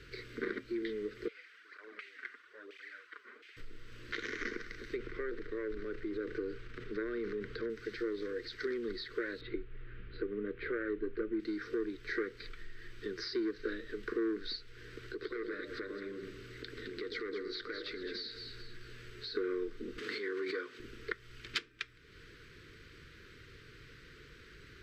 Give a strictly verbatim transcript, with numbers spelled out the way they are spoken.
even with the all the way out. I think part of the problem might be that the volume and tone controls are extremely scratchy, so I'm going to try the W D forty trick and see if that improves the playback volume and gets rid of the scratchiness. So here we go.